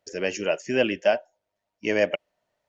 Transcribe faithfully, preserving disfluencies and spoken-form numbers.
d'haver jurat fidelitat i haver